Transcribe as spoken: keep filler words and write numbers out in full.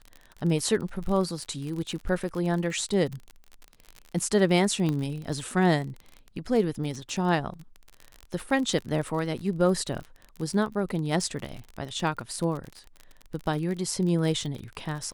I made certain proposals to you which you perfectly understood. Instead of answering me as a friend, you played with me as a child. The friendship, therefore, that you boast of was not broken yesterday by the shock of swords, but by your dissimulation at your castle.